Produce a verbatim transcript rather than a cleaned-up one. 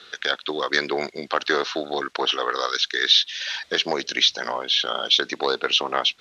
que actúa viendo un, un partido de fútbol, pues la verdad es que es, es muy triste, ¿no? Es, ese tipo de personas